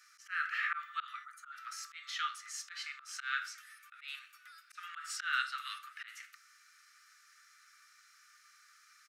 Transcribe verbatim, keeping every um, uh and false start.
understand how well I return my spin shots, especially my serves. I mean, some of my serves are a lot competitive.